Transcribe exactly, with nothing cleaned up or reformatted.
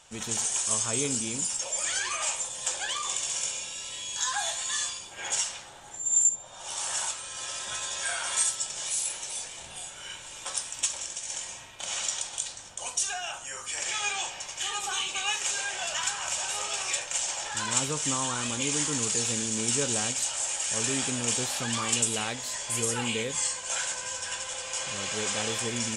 which is a high-end game. And as of now, I am unable to notice any major lags, although you can notice some minor lags here and there. But that is very